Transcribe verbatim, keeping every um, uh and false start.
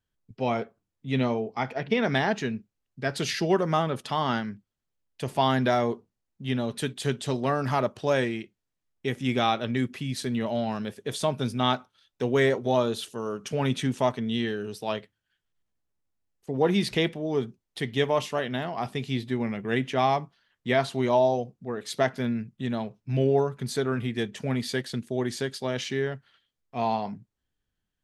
but you know, I, I can't imagine that's a short amount of time to find out, you know, to to to learn how to play if you got a new piece in your arm, if if something's not the way it was for twenty-two fucking years. Like, for what he's capable of to give us right now, I think he's doing a great job. Yes, we all were expecting, you know, more, considering he did twenty-six and forty-six last year. Um,